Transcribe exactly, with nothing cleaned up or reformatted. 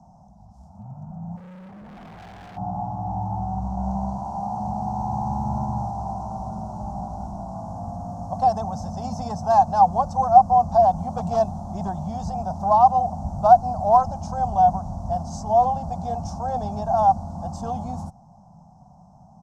Okay, that was as easy as that. Now, once we're up on pad, you begin either using the throttle button or the trim lever and slowly begin trimming it up until you